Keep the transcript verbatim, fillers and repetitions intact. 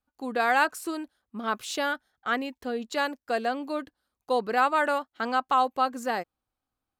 कुडाळाकसून म्हापश्यां आनी थंयच्यान कलंगूट, कोबरावाडो हांगा पावपाक जाय.